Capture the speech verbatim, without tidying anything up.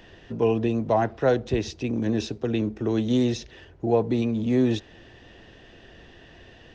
building by protesting municipal employees who are being used